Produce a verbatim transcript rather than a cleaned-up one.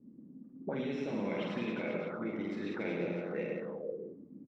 まあ、イエス様が羊飼い、招き羊飼いであって、